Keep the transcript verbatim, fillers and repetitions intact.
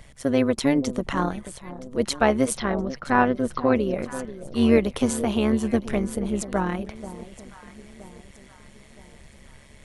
So they returned to the palace, which by this time was crowded with courtiers, eager to kiss the hands of the prince and his bride.